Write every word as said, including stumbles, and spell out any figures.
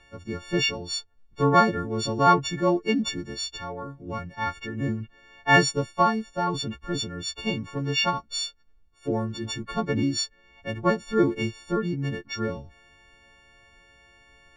of the officials, the rider was allowed to go into this tower one afternoon, as the five thousand prisoners came from the shops, formed into companies, and went through a thirty-minute drill.